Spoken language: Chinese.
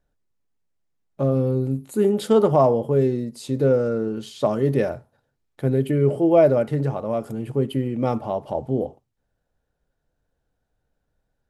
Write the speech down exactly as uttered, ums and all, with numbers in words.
嗯，自行车的话，我会骑的少一点，可能去户外的话，天气好的话，可能就会去慢跑、跑步。